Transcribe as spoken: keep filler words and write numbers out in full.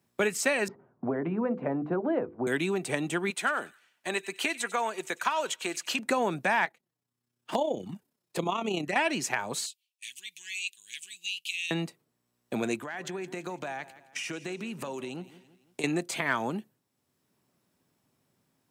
But it says, where do you intend to live? Where do you intend to return? And if the kids are going, if the college kids keep going back home to mommy and daddy's house every break or every weekend, and when they graduate, they go back, should they be voting in the town